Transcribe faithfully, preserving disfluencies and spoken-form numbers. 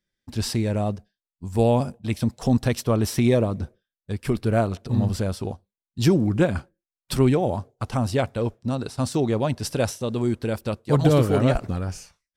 intresserad, var liksom kontextualiserad eh, kulturellt, om mm. man får säga så, gjorde, tror jag, att hans hjärta öppnades. Han såg jag var inte stressad och var ute efter att jag och måste få hjälp. Öppnades.